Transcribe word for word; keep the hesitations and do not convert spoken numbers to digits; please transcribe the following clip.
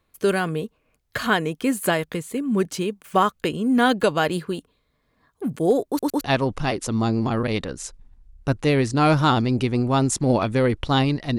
ریستوراں میں کھانے کے ذائقے سے مجھے واقعی ناگواری ہوئی۔ وہ اس adult plates among my readers, but there is no harm in giving once more a very plain and